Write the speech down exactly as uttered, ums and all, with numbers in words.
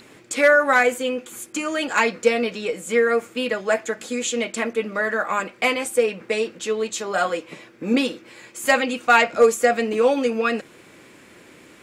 terrorizing, stealing identity at zero feet, electrocution, attempted murder on N S A bait, Julie Chialelli. Me, seventy-five oh seven, the only one